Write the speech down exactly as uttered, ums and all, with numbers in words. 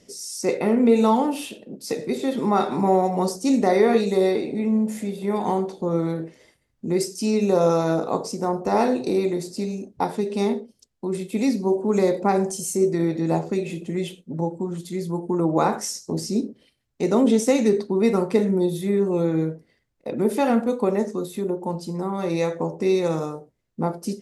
C'est un mélange, c'est plus moi- mon, mon style d'ailleurs, il est une fusion entre euh, le style euh, occidental et le style africain, où j'utilise beaucoup les pagnes tissées de, de l'Afrique, j'utilise beaucoup, j'utilise beaucoup le wax aussi. Et donc j'essaye de trouver dans quelle mesure euh, me faire un peu connaître sur le continent et apporter euh, ma petite